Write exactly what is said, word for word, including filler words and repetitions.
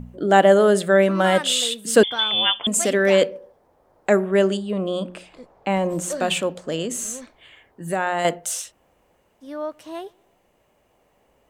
Laredo is very much, so I consider it a really unique and special place that... You okay?